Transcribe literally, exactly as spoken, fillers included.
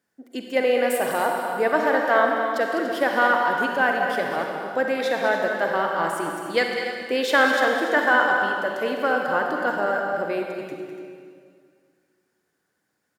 इत्यनेन सह व्यवहरतां चतुर्भ्यः अधिकारिभ्यः उपदेशः दत्तः आसीत् यत् तेषां शङ्कितः अपि तथैव घातुकः भवेत् इति।